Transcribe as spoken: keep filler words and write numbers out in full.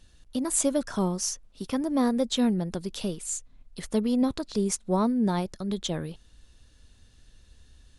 In a civil cause, he can demand adjournment of the case, if there be not at least one knight on the jury.